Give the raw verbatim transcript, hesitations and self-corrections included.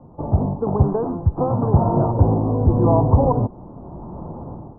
Keep the windows firmly shut. If you are caught